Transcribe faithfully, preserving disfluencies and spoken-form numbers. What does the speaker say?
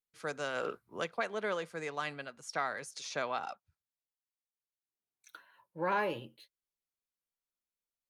for the like quite literally for the alignment of the stars to show up. Right.